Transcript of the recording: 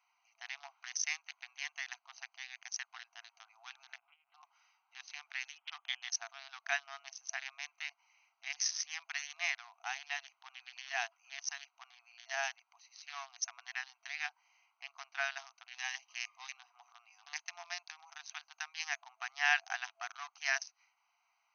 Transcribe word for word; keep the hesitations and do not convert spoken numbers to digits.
Estaremos presentes, pendientes de las cosas que haya que hacer por el territorio. Vuelvo y repito, yo siempre he dicho que el desarrollo local no necesariamente es siempre dinero, hay la disponibilidad, y esa disponibilidad, disposición, esa manera de entrega, he encontrado en las autoridades que hoy nos hemos reunido. En este momento hemos resuelto también acompañar a las parroquias